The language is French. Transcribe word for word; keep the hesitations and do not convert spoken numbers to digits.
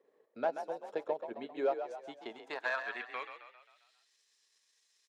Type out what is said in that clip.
Masson fréquente le milieu artistique et littéraire de l'époque.